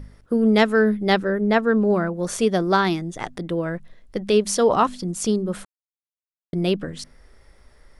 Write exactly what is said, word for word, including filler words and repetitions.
who never, never, never more will see the lions at the door that they've so often seen before. The neighbors.